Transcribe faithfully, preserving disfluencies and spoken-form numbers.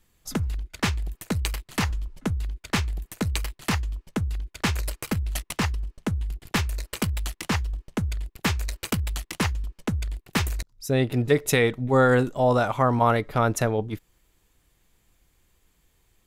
So you can dictate where all that harmonic content will be